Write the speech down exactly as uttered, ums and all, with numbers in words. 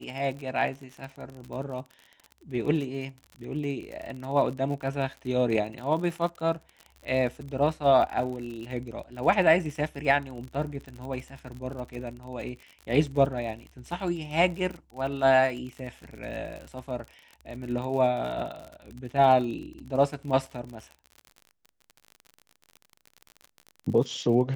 يهاجر، عايز يسافر بره، بيقول لي ايه، بيقول لي ان هو قدامه كذا اختيار. يعني هو بيفكر آه، في الدراسة او الهجرة. لو واحد عايز يسافر يعني ومتارجت ان هو يسافر بره كده، ان هو ايه، يعيش بره، يعني تنصحه يهاجر ولا يسافر آه، سفر آه، من اللي هو بتاع دراسة ماستر مثلا؟ بص، وجهة